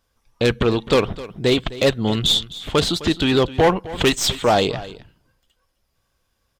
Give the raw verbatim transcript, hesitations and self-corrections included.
El productor, Dave Edmunds, fue sustituido por Fritz Fryer.